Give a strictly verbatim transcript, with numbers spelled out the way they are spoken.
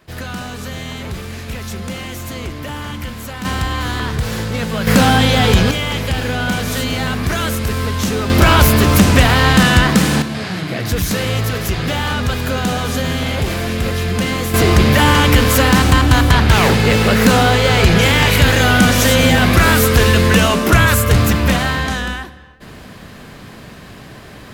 Хочу вместе до конца. Неплохое и нехорошее. Я просто хочу, просто тебя. Хочу жить у тебя под кожей. Хочу вместе до конца. Неплохое и нехорошее. Я просто люблю, просто тебя.